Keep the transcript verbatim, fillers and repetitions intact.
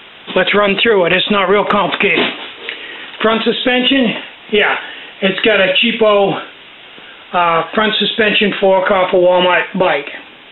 Let's run through it. It's not real complicated. Front suspension, yeah, it's got a cheapo uh, front suspension fork off a Walmart bike.